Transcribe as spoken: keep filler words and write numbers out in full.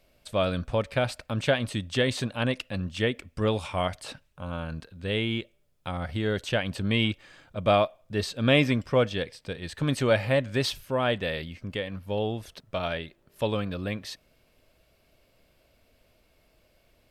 Violin Podcast. I'm chatting to Jason Anik and Jake Brillhart, and they are here chatting to me about this amazing project that is coming to a head this Friday. You can get involved by following the links